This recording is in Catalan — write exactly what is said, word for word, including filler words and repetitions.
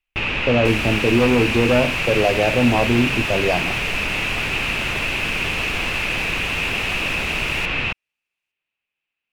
Per a la infanteria lleugera per la guerra mòbil italiana.